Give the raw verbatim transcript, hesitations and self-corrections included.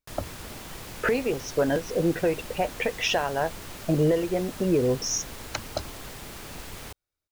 Previous winners include Patrick Schaller and Lillian Eells.